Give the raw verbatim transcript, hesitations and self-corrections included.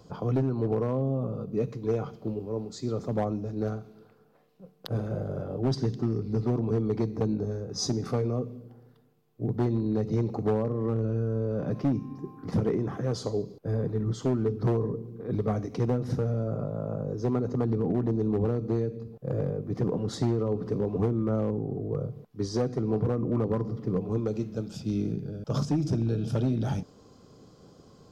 حوالين المباراة بيأكد إن هي هتكون مباراة مثيرة طبعا، لأنها آه وصلت لدور مهم جدا السيمي فاينال وبين ناديين كبار. آه أكيد الفريقين هيسعوا آه للوصول للدور اللي بعد كده. فزي ما أنا تملي بقول إن المباريات ديت آه بتبقى مثيرة وبتبقى مهمة، وبالذات المباراة الأولى برضه بتبقى مهمة جدا في تخطيط الفريق اللي